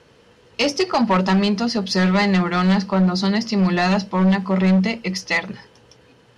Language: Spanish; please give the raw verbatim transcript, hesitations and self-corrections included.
Este comportamiento se observa en neuronas cuando son estimuladas por una corriente externa.